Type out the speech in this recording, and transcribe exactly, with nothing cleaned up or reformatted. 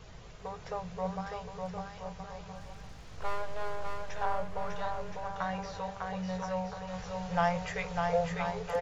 Motobromide, Triborogen, isoflunazole, nitric oxide.